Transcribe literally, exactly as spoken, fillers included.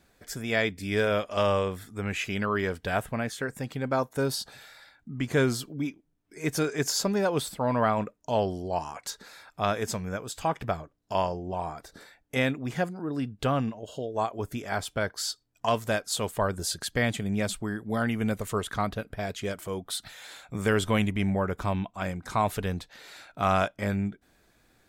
to the idea of the machinery of death when I start thinking about this, because we it's a it's something that was thrown around a lot. Uh, it's something that was talked about a lot, and we haven't really done a whole lot with the aspects of that so far this expansion. And yes, we're, we aren't even at the first content patch yet, folks. There's going to be more to come, I am confident. Uh, and